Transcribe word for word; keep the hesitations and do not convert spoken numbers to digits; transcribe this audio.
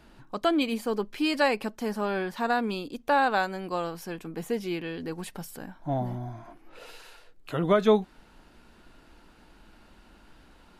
어떤 일이 있어도 피해자의 곁에 설 사람이 있다라는 것을 좀 메시지를 내고 싶었어요. 어, 네. 결과적